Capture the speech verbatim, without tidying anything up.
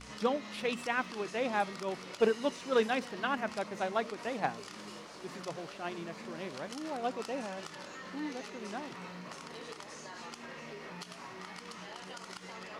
Don't chase after what they have and go, but it looks really nice to not have that because I like what they have. This is the whole shiny next door neighbor, right? Ooh, I like what they have. Ooh, that's really nice.